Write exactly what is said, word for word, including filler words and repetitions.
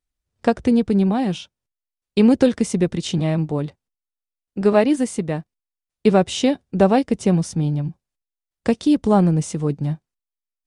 Как ты не понимаешь? И мы только себе причиняем боль. Говори за себя. И вообще, давай-ка тему сменим. Какие планы на сегодня?